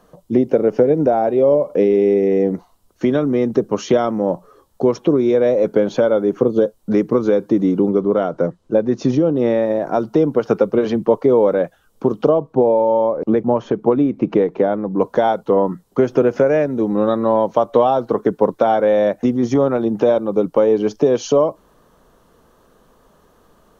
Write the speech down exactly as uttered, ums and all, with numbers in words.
l'iter referendario e finalmente possiamo costruire e pensare a dei, proge- dei progetti di lunga durata. La decisione è, al tempo è stata presa in poche ore. Purtroppo le mosse politiche che hanno bloccato questo referendum non hanno fatto altro che portare divisione all'interno del paese stesso.